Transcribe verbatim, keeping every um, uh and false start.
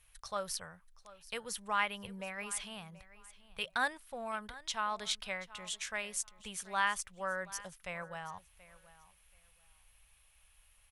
closer. It was writing in Mary's hand. The unformed, childish characters traced these last words of farewell.